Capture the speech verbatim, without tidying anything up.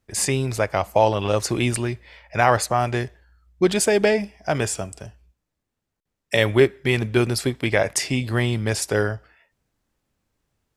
It seems like I fall in love too easily, and I responded, "Would you say, bae? I missed something." And with me in the building this week, we got T Green, Mister